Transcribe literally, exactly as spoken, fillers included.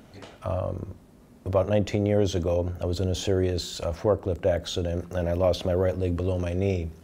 Um, about nineteen years ago, I was in a serious uh, forklift accident, and I lost my right leg below my knee.